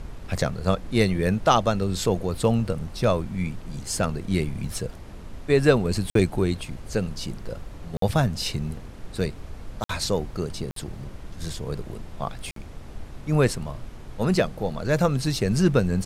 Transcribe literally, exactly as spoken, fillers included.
他讲的，然后演员大半都是受过中等教育以上的业余者，被认为是最规矩正经的模范青年，所以大受各界瞩目，就是所谓的文化剧。因为什么？我们讲过嘛，在他们之前，日本人